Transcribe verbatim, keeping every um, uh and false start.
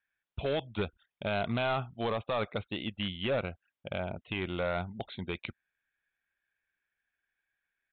podd eh, med våra starkaste idéer eh, till eh, Boxing Day Cup.